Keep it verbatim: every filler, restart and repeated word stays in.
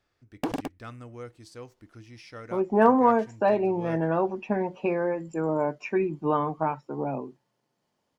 because you've done the work yourself, because you showed up. It was no more exciting than an overturned carriage or a tree blown across the road.